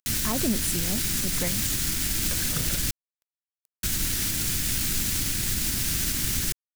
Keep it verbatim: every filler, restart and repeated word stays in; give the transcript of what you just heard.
I didn't see it, said Grace.